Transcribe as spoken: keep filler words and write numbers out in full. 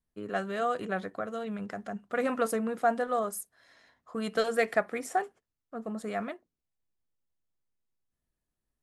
y las veo y las recuerdo y me encantan. Por ejemplo, soy muy fan de los juguitos de Capri Sun, o como se llamen.